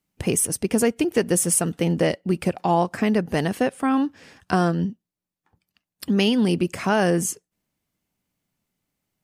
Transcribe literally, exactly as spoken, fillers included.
pace this, because I think that this is something that we could all kind of benefit from, um, mainly because